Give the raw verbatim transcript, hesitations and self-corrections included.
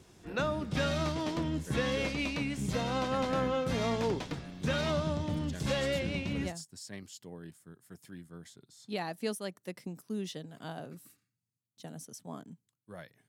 No, don't say sorrow. Don't say. Yeah. It's the same story for, for three verses. Yeah, it feels like the conclusion of Genesis one. Right.